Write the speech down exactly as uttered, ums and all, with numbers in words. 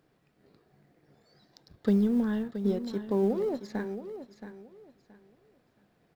понимаю, я типа умница